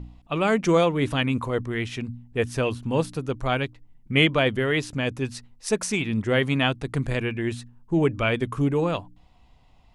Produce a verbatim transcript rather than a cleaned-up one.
A large oil refining corporation that sells most of the product may by various methods succeed in driving out the competitors who would buy the crude oil.